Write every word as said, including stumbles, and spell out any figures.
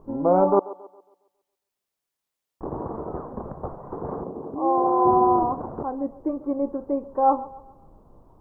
Oh, I think you need to take off.